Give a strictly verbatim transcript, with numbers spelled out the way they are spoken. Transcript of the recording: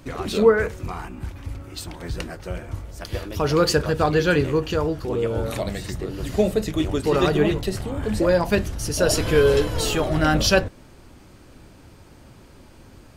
Ouais. Et son résonateur, ça permet oh, je vois que ça prépare déjà les vocarous pour les, euh, les mecs. Du coup, en fait, c'est quoi, il faut pour le radio libre question comme ça. Ouais, en fait, c'est ça, c'est que sur on a un chat